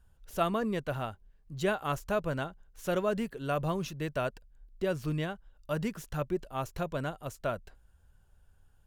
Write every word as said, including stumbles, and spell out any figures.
सामान्यतः ज्या आस्थापना सर्वाधिक लाभांश देतात त्या जुन्या, अधिक स्थापित आस्थापना असतात.